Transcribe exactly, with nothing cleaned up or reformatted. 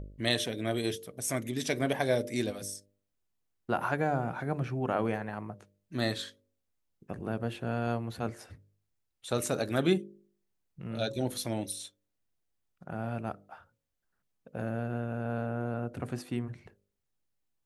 ماشي اجنبي قشطه، بس ما تجيبليش اجنبي حاجه تقيله بس. لا، حاجة حاجة مشهورة أوي يعني عامة. ماشي. يلا يا باشا، مسلسل. مسلسل اجنبي. مم. جيم اوف ثرونز. آه لا. آه ترافيس فيميل.